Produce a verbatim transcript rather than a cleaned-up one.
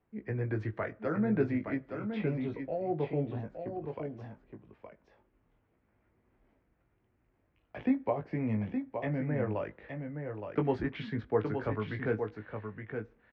And then does he fight Thurman? Does he fight Thurman? It changes does he, all the whole landscape all the whole landscape of the fights. I think boxing and I think boxing M M A are like M M A are like the most interesting sports to cover because sports to cover because